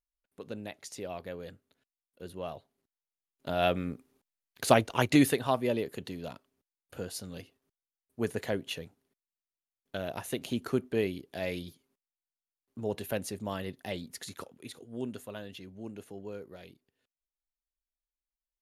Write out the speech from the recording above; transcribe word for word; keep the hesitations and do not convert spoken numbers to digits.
put the next Thiago in as well. Um, because I I do think Harvey Elliott could do that personally with the coaching. Uh, I think he could be a more defensive-minded eight because he's got he's got wonderful energy, wonderful work rate.